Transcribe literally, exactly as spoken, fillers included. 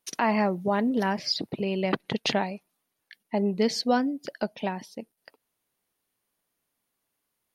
I have one last play left to try, and this one's a classic.